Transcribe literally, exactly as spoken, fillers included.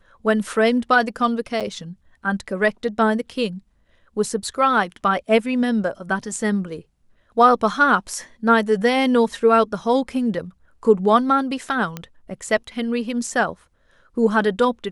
when framed by the Convocation and corrected by the King, was subscribed by every member of that assembly, while perhaps neither there nor throughout the whole kingdom could one man be found, except Henry himself, who had adopted